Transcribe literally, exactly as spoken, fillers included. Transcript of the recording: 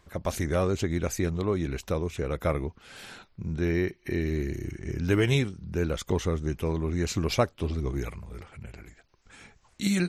capacidad de seguir haciéndolo y el Estado se hará cargo de eh, el devenir de las cosas de todos los días, los actos de gobierno de la Generalidad. Y el